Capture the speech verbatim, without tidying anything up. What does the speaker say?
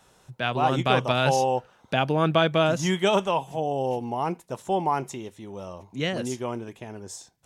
Babylon wow, by bus. Whole, Babylon by bus. You go the whole Monty, the full Monty, if you will. Yes. When you go into the cannabis